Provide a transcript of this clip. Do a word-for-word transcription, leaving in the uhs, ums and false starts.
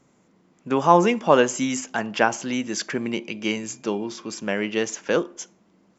do housing policies unjustly discriminate against those whose marriages failed